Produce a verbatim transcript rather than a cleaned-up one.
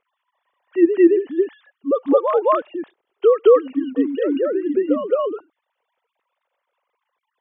dört yüz bin